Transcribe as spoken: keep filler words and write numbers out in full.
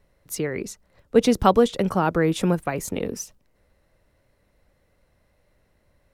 series, which is published in collaboration with Vice News.